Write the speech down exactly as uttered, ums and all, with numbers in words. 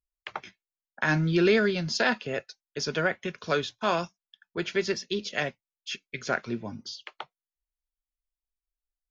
An Eulerian circuit is a directed closed path which visits each edge exactly once.